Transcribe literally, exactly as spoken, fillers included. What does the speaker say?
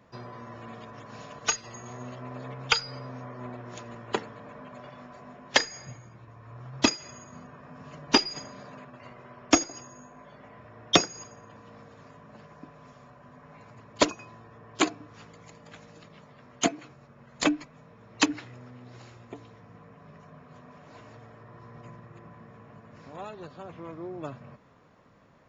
وهذا خشبة الأولى